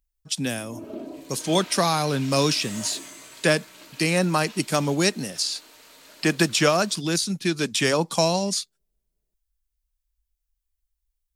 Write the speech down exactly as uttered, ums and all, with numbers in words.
know before trial in motions that Dan might become a witness? Did the judge listen to the jail calls?